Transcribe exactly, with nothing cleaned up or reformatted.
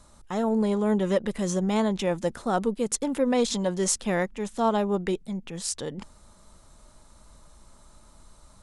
I only learned of it because the manager of the club who gets information of this character thought I would be interested.